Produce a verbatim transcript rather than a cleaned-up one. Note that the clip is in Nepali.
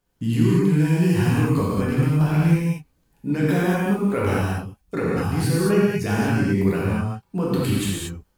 यो निर्णयले हाम्रो कम्पनीमा पार्ने नकारात्मक प्रभाव र मानिसहरूलाई जान दिने कुरामा म दुखी छु।